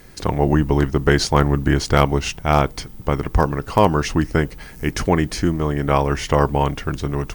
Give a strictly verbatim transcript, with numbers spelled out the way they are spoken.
Based on what we believe the baseline would be established at by the Department of Commerce, we think a twenty-two million dollar STAR bond turns into a